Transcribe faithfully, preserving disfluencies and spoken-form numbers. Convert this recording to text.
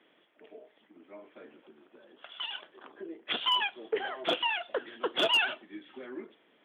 Oh, he was rather famous in his day. Look at it. Square root.